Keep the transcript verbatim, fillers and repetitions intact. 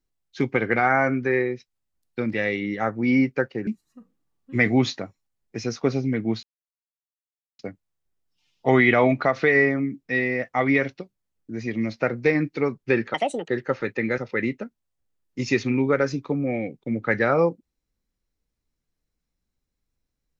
súper grandes, donde hay agüita, que me gusta. Esas cosas me gustan. O ir a un café eh, abierto, es decir, no estar dentro del café, sino que el café tenga afuerita. Y si es un lugar así como, como callado,